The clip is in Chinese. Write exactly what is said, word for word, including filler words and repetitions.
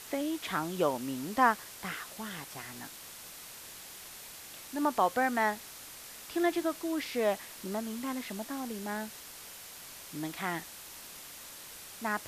非常有名的大画家呢。那么宝贝儿们，听了这个故事，你们明白了什么道理吗？你们看，哪